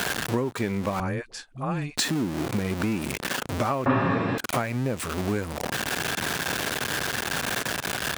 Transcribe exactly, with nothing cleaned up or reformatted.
broken by it. I too may be bowed. I never will.